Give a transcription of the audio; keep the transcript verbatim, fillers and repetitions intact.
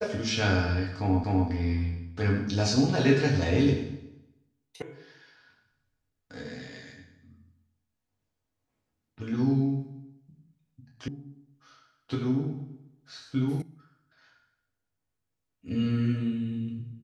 Yuya es como, como que. Pero la segunda letra es la L. Eh, Blue, True, Blue. Mm,